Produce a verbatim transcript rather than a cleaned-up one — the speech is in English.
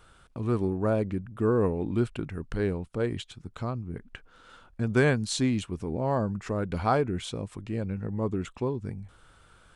A little ragged girl lifted her pale face to the convict, and then, seized with alarm, tried to hide herself again in her mother's clothing.